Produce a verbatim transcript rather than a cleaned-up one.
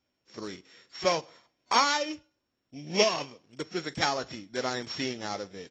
three. So I love the physicality that I am seeing out of it.